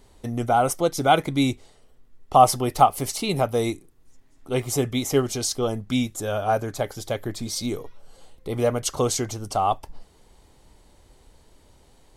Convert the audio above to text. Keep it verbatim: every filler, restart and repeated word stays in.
in Nevada splits. Nevada could be possibly top fifteen had they, like you said, beat San Francisco and beat uh, either Texas Tech or T C U. They'd be that much closer to the top.